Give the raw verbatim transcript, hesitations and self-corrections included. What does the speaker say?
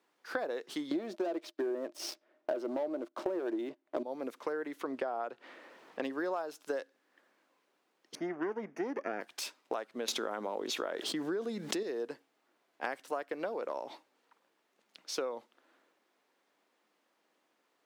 credit. He used that experience as a moment of clarity, a moment of clarity from God, and he realized that he really did act like Mister I'm always right. He really did act like a know-it-all. So,